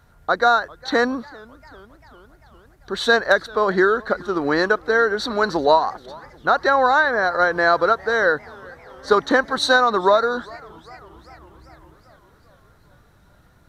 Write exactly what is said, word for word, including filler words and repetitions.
I got ten percent expo here, cutting through the wind up there. There's some winds aloft. Not down where I am at right now, but up there. So ten percent on the rudder.